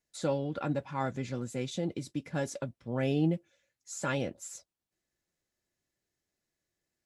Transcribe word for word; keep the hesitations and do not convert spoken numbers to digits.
sold on the power of visualization is because of brain science.